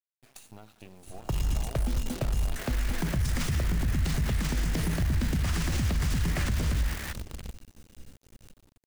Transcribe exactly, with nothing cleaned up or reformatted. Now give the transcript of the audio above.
Nach dem Wortlauf